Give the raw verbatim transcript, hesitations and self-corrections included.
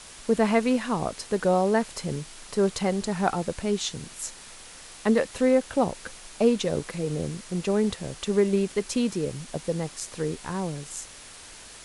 With a heavy heart the girl left him to attend to her other patients, and at three o'clock Ajo came in and joined her to relieve the tedium of the next three hours.